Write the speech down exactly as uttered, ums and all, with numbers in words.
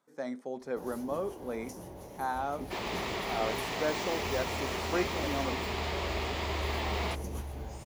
Thankful to remotely have our special guests frequently on the